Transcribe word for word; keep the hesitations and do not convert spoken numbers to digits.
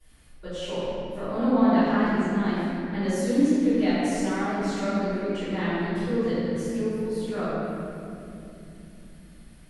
But sure, for Onawandah had his knife, and as soon as he could get the snarling, struggling creature down, he killed it with a skillful stroke.